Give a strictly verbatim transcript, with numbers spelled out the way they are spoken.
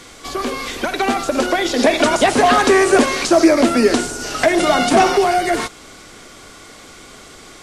Not gonna have celebration, take no. Yes, it is. Show me on the face. England,